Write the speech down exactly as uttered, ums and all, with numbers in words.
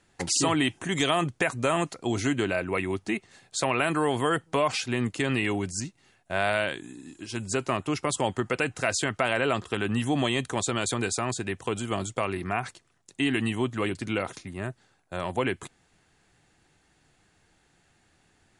qui sont les plus grandes perdantes au jeu de la loyauté sont Land Rover, Porsche, Lincoln et Audi. Euh, je le disais tantôt, je pense qu'on peut peut-être tracer un parallèle entre le niveau moyen de consommation d'essence et des produits vendus par les marques et le niveau de loyauté de leurs clients. Euh, on voit le prix